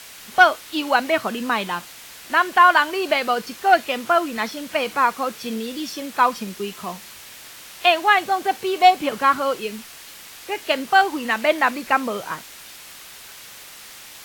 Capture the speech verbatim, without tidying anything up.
宝伊原要互你卖落。南投人你卖无一个月健保费若省八百箍，一年你省九千几箍。哎，我讲讲这比买票较好用。这健保费若免纳，你敢无爱？